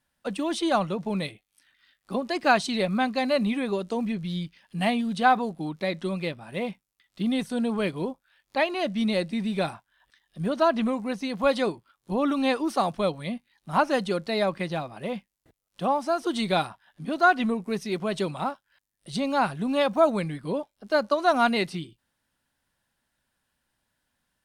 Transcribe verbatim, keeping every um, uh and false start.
အကျိုးရှိအောင်လုပ်ဖို့နဲ့ဂုဏ်သိက္ခာရှိတဲ့မှန်ကန်တဲ့နည်းတွေကိုအသုံးပြုပြီးအနိုင်ယူကြဖို့ကိုတိုက်တွန်းခဲ့ပါတယ်။ဒီနေ့ဆွေးနွေးပွဲကိုတိုင်းနယ်ပြည်နယ်အသီးသီးကအမျိုးသားဒီမိုကရေစီအဖွဲ့ချုပ်ဗဟိုလူငယ်ဦးဆောင်အဖွဲ့ဝင်ငါးဆယ်ကျော်တက်ရောက်ခဲ့ကြပါတယ်။ဒေါ်အောင်ဆန်းစုကြည်ကအမျိုးသားဒီမိုကရေစီအဖွဲ့ချုပ်မှာအရင်ကလူငယ်အဖွဲ့ဝင်တွေကိုအသက်သုံးဆယ့်ငါးနှစ်အထိ